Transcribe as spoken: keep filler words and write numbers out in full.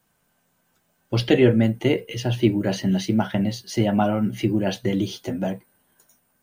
Posteriormente esas figuras en las imágenes se llamaron figuras de Lichtenberg.